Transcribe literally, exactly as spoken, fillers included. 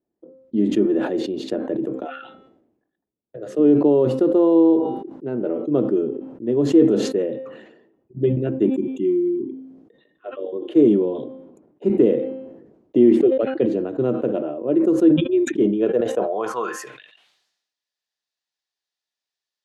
YouTube で配信しちゃったりとか、なんかそういうこう人となんだろううまくネゴシエートして上になっていくっていうあの経緯を経てっていう人ばっかりじゃなくなったから、割とそういう人間付き合い苦手な人も多いそうですよね。